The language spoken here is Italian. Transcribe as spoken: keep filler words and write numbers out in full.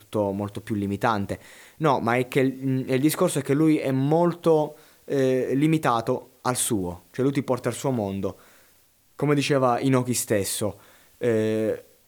tutto molto più limitante. No, ma è che il, il discorso è che lui è molto eh, limitato al suo, cioè lui ti porta al suo mondo. Come diceva Inoki stesso, eh,